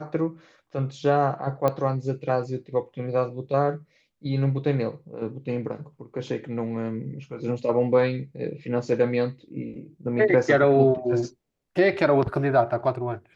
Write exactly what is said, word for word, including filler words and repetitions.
portanto, já há quatro anos atrás eu tive a oportunidade de votar e não votei nele, uh, votei em branco, porque achei que não, um, as coisas não estavam bem uh, financeiramente e não me interessa. Quem é que era o, quem é que era o outro candidato há quatro anos?